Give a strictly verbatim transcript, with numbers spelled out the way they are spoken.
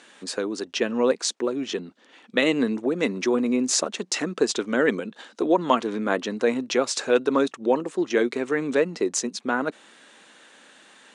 So was a general explosion, men and women joining in such a tempest of merriment that one might have imagined they had just heard the most wonderful joke ever invented since man